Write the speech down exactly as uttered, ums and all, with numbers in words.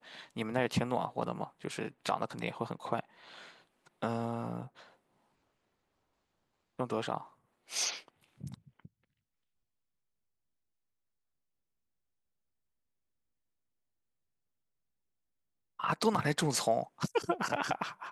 你们那也挺暖和的嘛，就是长得肯定也会很快。嗯、用多少？啊？都拿来种葱？